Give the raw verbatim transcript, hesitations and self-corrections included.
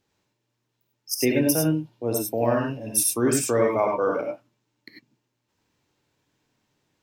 Stevenson was born in Spruce Grove, Alberta.